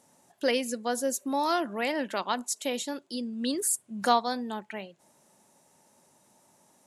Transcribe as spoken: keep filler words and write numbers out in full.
Place was a small railroad station in Minsk Governorate.